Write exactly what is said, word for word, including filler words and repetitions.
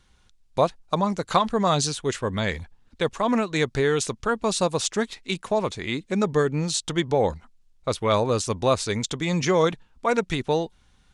But among the compromises which were made, there prominently appears the purpose of a strict equality in the burdens to be borne, as well as the blessings to be enjoyed by the people